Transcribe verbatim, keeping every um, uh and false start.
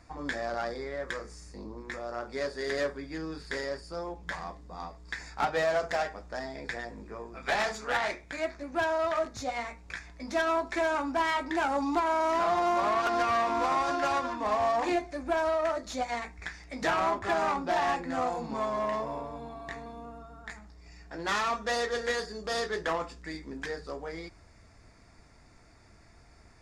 that I ever seen, but I guess if you said so, bop, bop, I better pack my things and go. That's right. Hit the road, Jack, and don't come back no more. No more, no more, no more. Hit the road, Jack, and don't come back no more. And now, baby, listen, baby, don't you treat me this away.